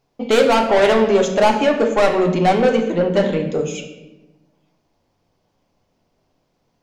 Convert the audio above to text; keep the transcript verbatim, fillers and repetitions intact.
Baco era un dios tracio que fue aglutinando diferentes ritos.